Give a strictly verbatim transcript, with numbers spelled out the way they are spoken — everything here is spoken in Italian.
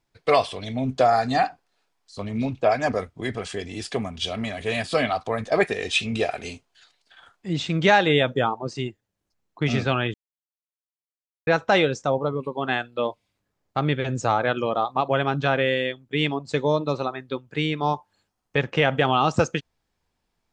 Però sono in montagna, sono in montagna per cui preferisco mangiarmi, che ne so, una polenta. Avete dei cinghiali? I cinghiali abbiamo, sì. Qui ci Mm. sono i... In realtà io le stavo proprio proponendo. Fammi pensare, allora, ma vuole mangiare un primo, un secondo, solamente un primo? Perché abbiamo la nostra specialità